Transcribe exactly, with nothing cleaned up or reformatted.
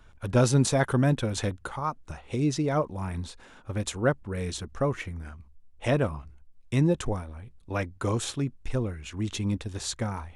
A dozen Sacramentos had caught the hazy outlines of its rep rays approaching them, head-on, in the twilight, like ghostly pillars reaching into the sky.